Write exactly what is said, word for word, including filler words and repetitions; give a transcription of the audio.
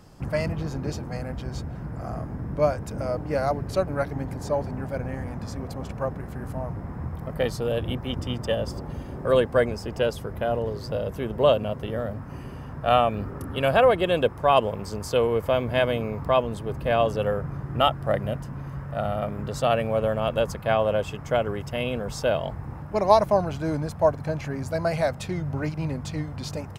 advantages and disadvantages. Um, but uh, yeah, I would certainly recommend consulting your veterinarian to see what's most appropriate for your farm. Okay, so that E P T test, early pregnancy test for cattle, is uh, through the blood, not the urine. Um, you know, how do I get into problems? And so if I'm having problems with cows that are not pregnant, um, deciding whether or not that's a cow that I should try to retain or sell. What a lot of farmers do in this part of the country is they may have two breeding and two distinct